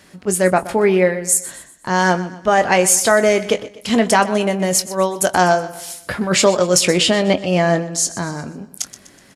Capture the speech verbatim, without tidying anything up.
was there about four years. Um, but I started get, kind of dabbling in this world of commercial illustration and um,